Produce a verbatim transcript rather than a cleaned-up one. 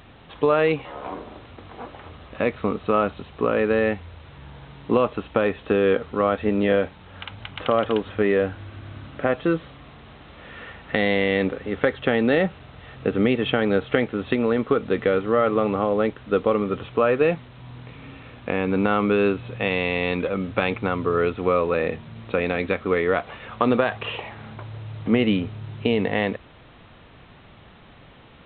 display. Excellent size display there. Lots of space to write in your titles for your patches. And the effects chain there. There's a meter showing the strength of the signal input that goes right along the whole length of the bottom of the display there. And the numbers and a bank number as well there, so you know exactly where you're at. On the back, MIDI in and